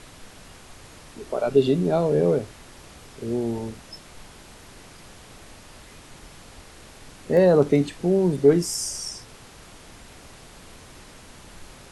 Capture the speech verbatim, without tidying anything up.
Uma parada genial, é, ué. Eu... É, ela tem tipo uns dois.